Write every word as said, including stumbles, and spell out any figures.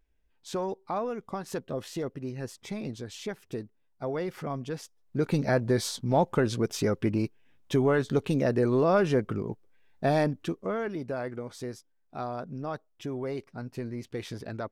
So our concept of C O P D has changed, has shifted away from just looking at the smokers with C O P D towards looking at a larger group and to early diagnosis, uh, not to wait until these patients end up